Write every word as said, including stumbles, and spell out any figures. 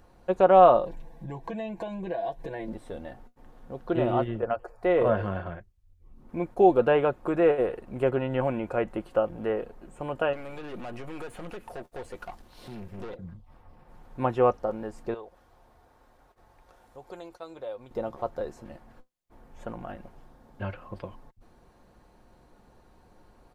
だからろくねんかんぐらい会ってないんですよね。ろくねん会ってなくて、はいはいはい、向こうが大学で逆に日本に帰ってきたんで、そのタイミングで、まあ、自分がその時高校生か、うんうんうん、で交わったんですけど、ろくねんかんぐらいは見てなかったですね、その前の。なるほど。